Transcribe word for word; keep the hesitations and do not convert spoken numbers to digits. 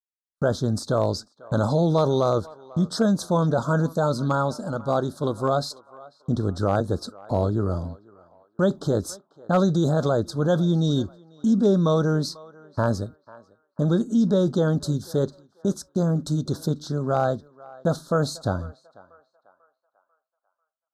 fresh installs, and a whole lot of love, you transformed a hundred thousand miles and a body full of rust into a drive that's all your own. Brake kits, L E D headlights, whatever you need, eBay Motors has it. And with eBay Guaranteed Fit, it's guaranteed to fit your ride the first time.